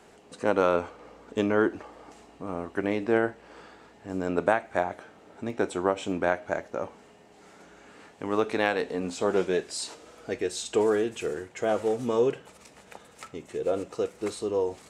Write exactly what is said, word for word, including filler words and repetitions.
It's got a inert uh, grenade there, and then the backpack. I think that's a Russian backpack though. And we're looking at it in sort of its, I guess, storage or travel mode. You could unclip this little